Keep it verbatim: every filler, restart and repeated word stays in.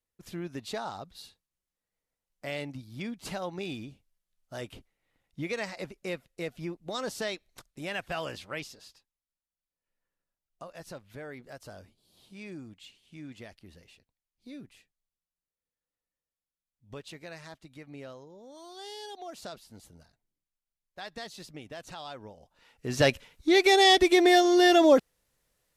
through the jobs and you tell me, like, you're going to, if, if, if you want to say the N F L is racist. Oh, that's a very, that's a huge, huge accusation. Huge. But you're going to have to give me a little more substance than that. That that's just me. That's how I roll. It's like, you're going to have to give me a little more.